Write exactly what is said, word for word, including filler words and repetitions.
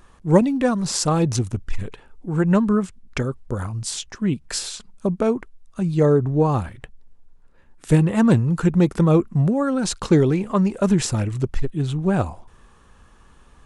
Running down the sides of the pit were a number of dark brown streaks, about a yard wide. Van Emmon could make them out more or less clearly on the other side of the pit as well.